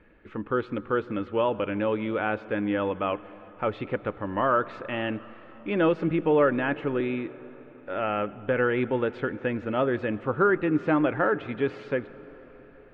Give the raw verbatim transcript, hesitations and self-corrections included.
from person to person as well, but I know you asked Danielle about how she kept up her marks, and you know, some people are naturally uh, better able at certain things than others, and for her it didn't sound that hard. She just said,